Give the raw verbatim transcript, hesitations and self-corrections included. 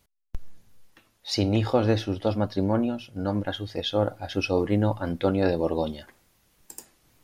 Sin hijos de sus dos matrimonios, nombra sucesor a su sobrino Antonio de Borgoña.